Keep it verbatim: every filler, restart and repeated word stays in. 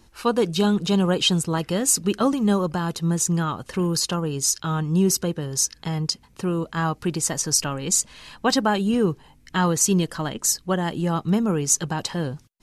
For the young generations like us, we only know about Ms. Ngao through stories on newspapers and through our predecessor stories. What about you, our senior colleagues? What are your memories about her?